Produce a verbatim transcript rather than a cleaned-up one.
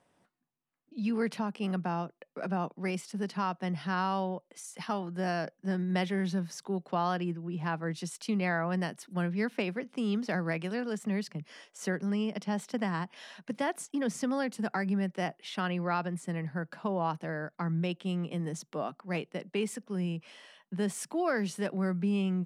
You were talking about about Race to the Top and how how the the measures of school quality that we have are just too narrow, and that's one of your favorite themes. Our regular listeners can certainly attest to that. But that's, you know, similar to the argument that Shani Robinson and her co-author are making in this book, right? That basically the scores that we're being